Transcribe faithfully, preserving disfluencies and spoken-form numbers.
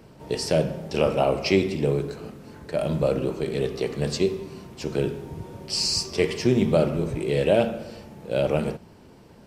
ئێستا دڵەڕاوچەیەکی لەوەی کە ئەم بارودۆخی ئێرە تێک نەچێت چونکە تێکچوونی بارودۆخی ئێرە ڕەنگە